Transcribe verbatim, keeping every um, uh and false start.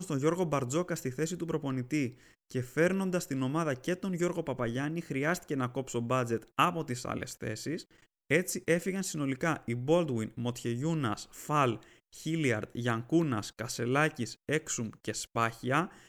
τον Γιώργο Μπαρτζόκα στη θέση του προπονητή και φέρνοντας την ομάδα και τον Γιώργο Παπαγιάννη, χρειάστηκε να κόψω budget από τις άλλες θέσεις. Έτσι έφυγαν συνολικά οι Baldwin, Μοτιεγιούνας, Φαλ, Χίλιαρτ, Γιανκούνας, Κασελάκης, Έξουμ και Σπάχια,